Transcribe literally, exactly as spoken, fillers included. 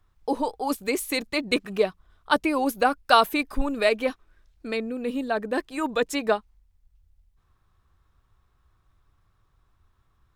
ਉਹ ਉਸ ਦੇ ਸਿਰ 'ਤੇ ਡਿੱਗ ਗਿਆ ਅਤੇ ਉਸ ਦਾ ਕਾਫ਼ੀ ਖ਼ੂਨ ਵਹਿ ਗਿਆ। ਮੈਨੂੰ ਨਹੀਂ ਲੱਗਦਾ ਕੀ ਉਹ ਬਚੇਗਾ।